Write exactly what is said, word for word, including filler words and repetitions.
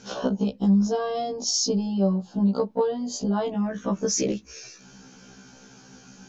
the ancient city of Nicopolis lie north of the city.